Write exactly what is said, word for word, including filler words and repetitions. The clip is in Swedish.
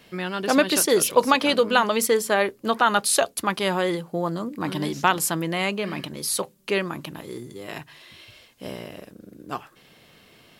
Men ja men precis, och man kan ju då blanda, om vi säger så här, något annat sött. Man kan ju ha i honung, man kan mm. ha i balsamvinäger, man kan ha i socker, man kan ha i eh, eh, ja,